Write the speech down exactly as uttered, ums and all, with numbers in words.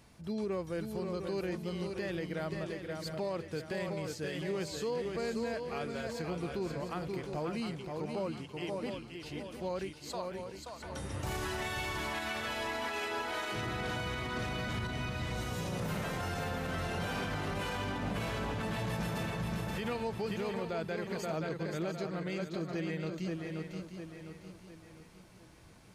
Durov è il fondatore di Telegram, Sport, Tennis, U S Open. Al secondo turno anche Paolini, Cobolli e Bellici fuori solo. Di nuovo buongiorno da Dario Castaldo con l'aggiornamento delle notizie.